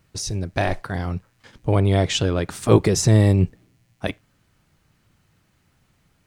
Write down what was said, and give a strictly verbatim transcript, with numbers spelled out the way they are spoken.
just in the background. But when you actually like focus in, like